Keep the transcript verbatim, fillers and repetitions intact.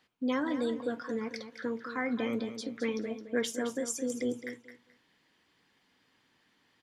Now a link will connect from Cardanda to Branded, your Silva C link.